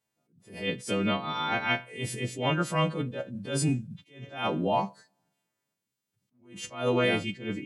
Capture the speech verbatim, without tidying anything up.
to hit. So no, I, I if if Wander Franco d- doesn't get that walk, which by the way, yeah. he could have